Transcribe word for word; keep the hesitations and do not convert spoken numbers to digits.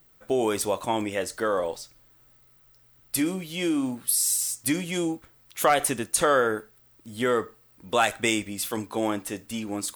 boys while Comey has girls. Do you do you try to deter your black babies from going to D one schools?